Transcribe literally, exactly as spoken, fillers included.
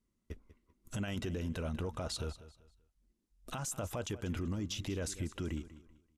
înainte de a intra într-o casă. Asta face pentru noi citirea Scripturii.